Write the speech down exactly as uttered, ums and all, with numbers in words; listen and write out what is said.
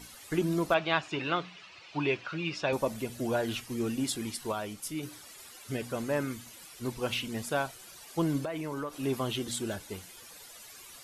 Plume nous pas assez lente pour l'écrit, ça yo pas bien courage pour yo lire sur l'histoire Haïti, mais quand même nous prenons ça pour nous bailler l'autre l'évangile sur la terre.